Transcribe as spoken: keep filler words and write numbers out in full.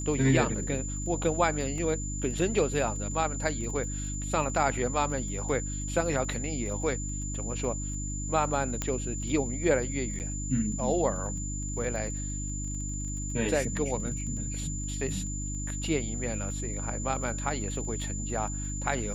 都一样的，跟我跟外面，因为本身就这样的，慢慢他也会上了大学，慢慢也会三个小肯定也会怎么说，慢慢的就是离我们越来越远，嗯，偶尔回来再跟我们谁见一面了，这个还慢慢他也是会成家，他也